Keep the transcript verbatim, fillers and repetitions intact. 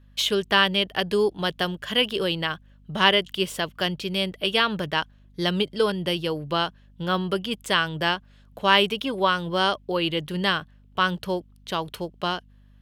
sultanate ꯑꯗꯨ ꯃꯇꯝ ꯈꯔꯒꯤ ꯑꯣꯏꯅ ꯚꯥꯔꯠꯀꯤ ꯁꯕꯀꯟꯇꯤꯅꯦꯟꯠ ꯑꯌꯥꯝꯕꯗ ꯂꯝꯃꯤꯠꯂꯣꯟꯗ ꯌꯧꯕ ꯉꯝꯕꯒꯤ ꯆꯥꯡꯗ ꯈ꯭ꯋꯥꯏꯗꯒꯤ ꯋꯥꯡꯕ ꯑꯣꯏꯔꯗꯨꯅ ꯄꯥꯛꯊꯣꯛ ꯆꯥꯎꯊꯣꯛꯄ